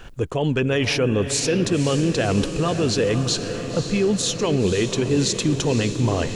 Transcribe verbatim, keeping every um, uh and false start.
The combination of sentiment and plover's eggs appealed strongly to his Teutonic mind.